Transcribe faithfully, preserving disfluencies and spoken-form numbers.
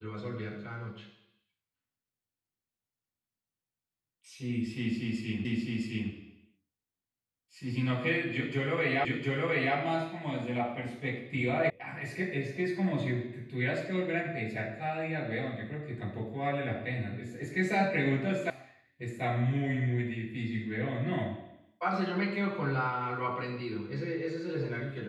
lo vas a olvidar cada noche. Sí, sí, sí, sí, sí, sí, sí. Sí, sino que yo, yo lo veía, yo, yo lo veía más como desde la perspectiva de, ah, es que, es que es como si tu- tuvieras que volver a empezar cada día, weón. Yo creo que tampoco vale la pena. Es, es que esa pregunta está, está muy, muy difícil, weón, ¿no? Parce, yo me quedo con la, lo aprendido. Ese, ese es el escenario que yo